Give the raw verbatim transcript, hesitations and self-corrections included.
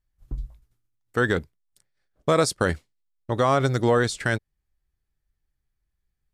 Very good. Let us pray. O God, in the glorious trans